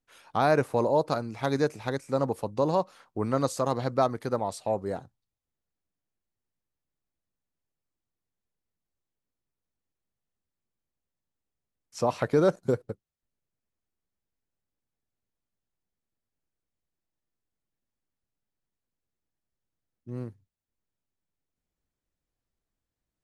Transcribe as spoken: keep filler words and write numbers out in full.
عارف ولا قاطع ان الحاجه ديت الحاجات اللي انا بفضلها، وان انا الصراحه بحب اعمل كده مع اصحابي يعني. صح كده. امم.